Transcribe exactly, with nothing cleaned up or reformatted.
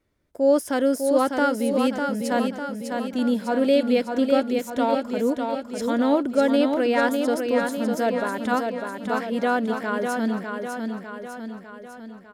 कोषहरू स्वतः विविध हुन्छन्, तिनीहरूले व्यक्तिगत स्टकहरू छनौट गर्ने प्रयास जस्तो झन्झटबाट बाहिर निकाल्छन्।